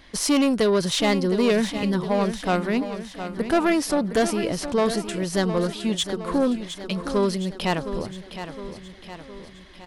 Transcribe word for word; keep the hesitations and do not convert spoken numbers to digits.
The ceiling there was a chandelier in a holland covering, the covering so dusty as closely to resemble a huge cocoon enclosing a caterpillar.